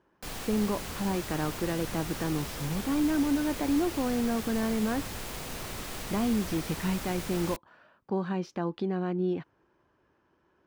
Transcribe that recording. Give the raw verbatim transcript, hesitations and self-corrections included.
戦後ハワイから送られた豚の壮大な物語の公演が行われます。第二次世界大戦後荒廃した沖縄に